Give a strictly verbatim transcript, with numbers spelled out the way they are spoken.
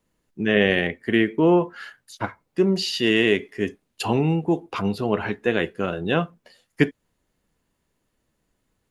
네. 그리고 가끔씩 그 전국 방송을 할 때가 있거든요. 그